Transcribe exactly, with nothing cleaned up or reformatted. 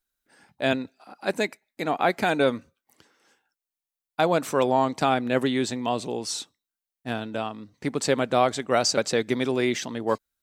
And I think, you know, I kind of, I went for a long time never using muzzles. And um, people would say my dog's aggressive. I'd say, give me the leash, let me work.